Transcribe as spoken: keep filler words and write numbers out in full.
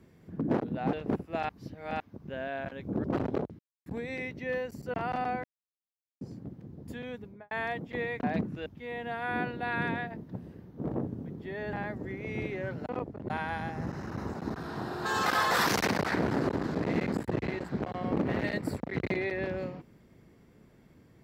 A lot of flowers are out there to grow. We just are to the magic like in our life. We just not realize open eyes. Makes these moments real.